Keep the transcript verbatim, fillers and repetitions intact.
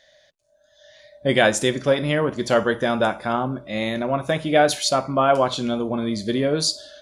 Hey guys, David Clayton here with Guitar Breakdown dot com, and I want to thank you guys for stopping by watching another one of these videos.